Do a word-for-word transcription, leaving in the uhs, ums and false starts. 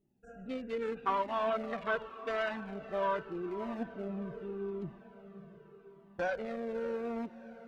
المسجد الحرام حتى يقاتلوكم فيه فإن